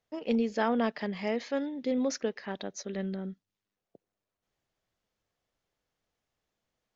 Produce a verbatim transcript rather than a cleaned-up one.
In die Sauna kann helfen, den Muskelkater zu lindern.